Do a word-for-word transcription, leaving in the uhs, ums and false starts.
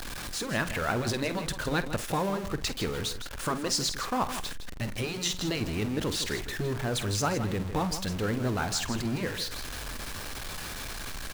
Soon after, I was enabled to collect the following particulars from Missus Croft, an aged lady in Middle Street who has resided in Boston during the last twenty years.